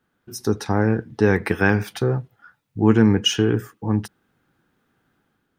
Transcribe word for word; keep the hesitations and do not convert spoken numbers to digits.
Der geschützte Teil der Gräfte wurde mit Schilf und